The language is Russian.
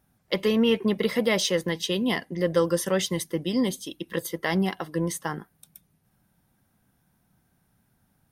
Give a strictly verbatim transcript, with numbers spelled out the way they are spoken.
Это имеет непреходящее значение для долгосрочной стабильности и процветания Афганистана.